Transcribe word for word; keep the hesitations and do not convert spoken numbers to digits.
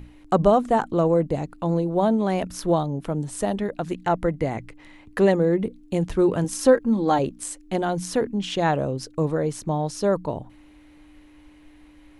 Above that lower deck, only one lamp swung from the center of the upper deck, glimmered and threw uncertain lights and uncertain shadows over a small circle.